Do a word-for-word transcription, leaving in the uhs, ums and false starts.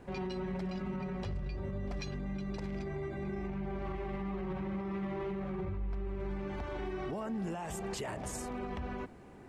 One last chance.